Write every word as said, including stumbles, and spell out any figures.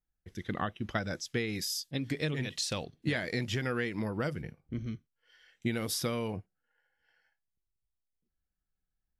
that can occupy that space. And it'll and, get sold. Yeah, and generate more revenue. Mm-hmm. You know, so